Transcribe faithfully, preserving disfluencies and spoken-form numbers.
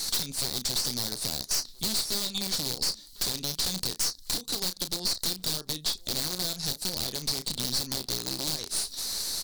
looking for interesting artifacts, useful unusuals, trendy trinkets, cool collectibles, good garbage, and all around helpful items I could use in my daily life.